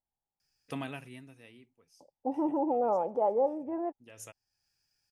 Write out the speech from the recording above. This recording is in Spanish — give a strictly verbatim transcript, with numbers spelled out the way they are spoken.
toma las riendas de ahí, pues, eh, puede No, ser, ya, ya, ya me ya sabes.